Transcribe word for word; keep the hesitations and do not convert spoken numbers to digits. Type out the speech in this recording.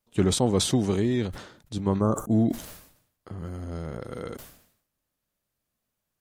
que le son va s'ouvrir du moment où euh,